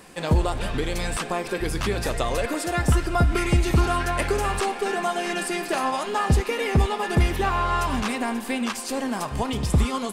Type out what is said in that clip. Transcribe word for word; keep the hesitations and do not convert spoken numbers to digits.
Yine ula birimin spike'da gözüküyor çatal. E koşarak sıkmak birinci kural. E kural toplarım alayını sifte. Havandan çekeriyim olamadım iflah. Neden Phoenix çarına Ponix Dionos